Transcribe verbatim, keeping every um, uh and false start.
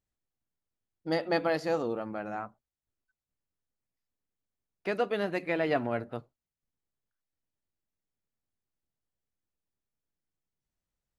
Me, me pareció duro, en verdad. ¿Qué tú opinas de que él haya muerto?